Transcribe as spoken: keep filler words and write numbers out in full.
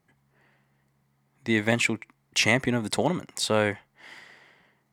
the eventual champion of the tournament. So